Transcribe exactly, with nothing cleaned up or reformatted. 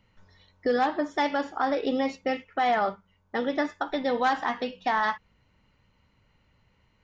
Guelph resembles other English-based Creole languages spoken in West Africa.